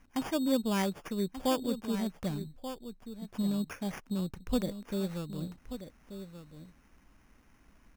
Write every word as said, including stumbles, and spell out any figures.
I shall be obliged to report what you have done. Report what you have done. You may trust me to put it favorably. Put it favorably.